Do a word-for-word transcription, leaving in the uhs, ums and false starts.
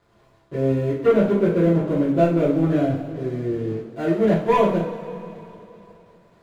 Eh, que nosotros estaremos comentando algunas, eh, algunas cosas.